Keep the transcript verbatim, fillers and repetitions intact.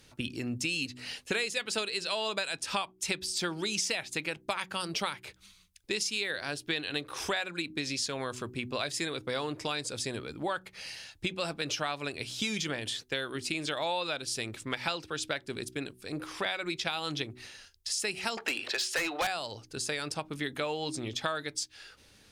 Indeed. Today's episode is all about a top tips to reset, to get back on track. This year has been an incredibly busy summer for people. I've seen it with my own clients. I've seen it with work. People have been traveling a huge amount. Their routines are all out of sync. From a health perspective, it's been incredibly challenging to stay healthy, to stay well, to stay on top of your goals and your targets.